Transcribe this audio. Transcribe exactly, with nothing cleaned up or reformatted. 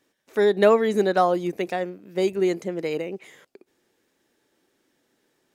For no reason at all, you think I'm vaguely intimidating.